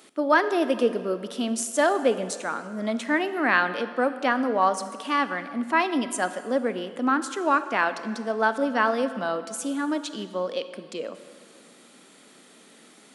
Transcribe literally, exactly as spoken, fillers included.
But one day the Gigaboo became so big and strong that in turning around it broke down the walls of the cavern, and finding itself at liberty, the monster walked out into the lovely Valley of Mo to see how much evil it could do.